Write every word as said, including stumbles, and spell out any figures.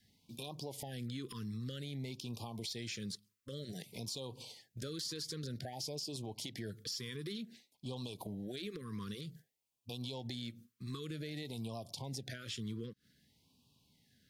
amplifying you on money-making conversations only. And so those systems and processes will keep your sanity. You'll make way more money, and you'll be motivated, and you'll have tons of passion. You won't